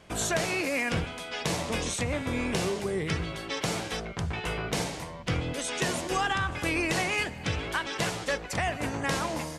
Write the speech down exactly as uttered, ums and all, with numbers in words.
saying, don't you send me away. It's just what I'm feeling. I got to tell you now.